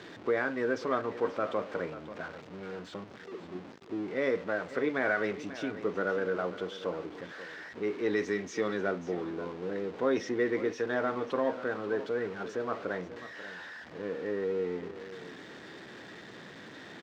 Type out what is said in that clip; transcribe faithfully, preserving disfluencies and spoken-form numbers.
cinque anni, adesso l'hanno portato a trenta. Eh, son, eh, prima era venticinque per avere l'auto storica e, e l'esenzione dal bollo, eh, poi si vede che ce n'erano troppe, hanno detto eh, alziamo a trenta. Eh, eh,